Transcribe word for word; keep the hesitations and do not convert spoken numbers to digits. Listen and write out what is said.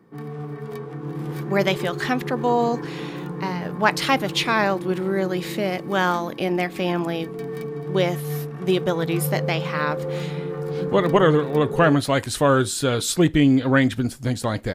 where they feel comfortable, uh, what type of child would really fit well in their family with the abilities that they have. What, what are the requirements like as far as uh, sleeping arrangements and things like that?